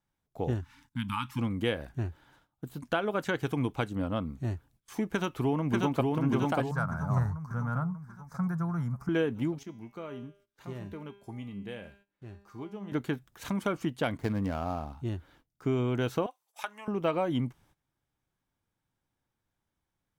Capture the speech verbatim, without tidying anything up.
예. 놔두는 게 예. 달러 가치가 계속 높아지면은 예. 수입해서 들어오는 물건 값들은 싸지잖아요. 예. 그러면은 상대적으로 인플레 미국식 물가 상승 예. 때문에 고민인데 예. 그걸 좀 이렇게 상쇄할 수 있지 않겠느냐. 예. 그래서 환율로다가 인